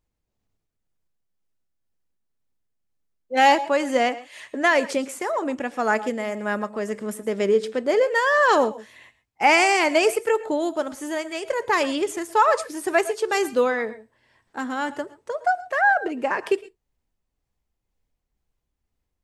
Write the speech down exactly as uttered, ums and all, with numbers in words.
É, pois é. Não, e tinha que ser homem para falar que, né, não é uma coisa que você deveria, tipo, dele, não. É, nem se preocupa, não precisa nem, nem tratar isso, é só, tipo, você vai sentir mais dor. Aham, então, então, então tá, brigar, que